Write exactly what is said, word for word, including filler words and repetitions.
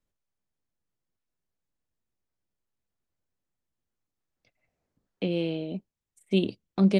Eh, sí, aunque